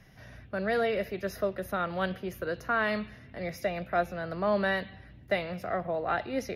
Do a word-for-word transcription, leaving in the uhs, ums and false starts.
When really, if you just focus on one piece at a time and you're staying present in the moment, things are a whole lot easier.